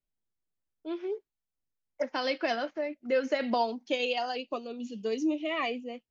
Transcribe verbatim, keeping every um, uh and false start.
Uhum. Eu falei com ela, foi, Deus é bom, porque aí ela economiza dois mil reais, né?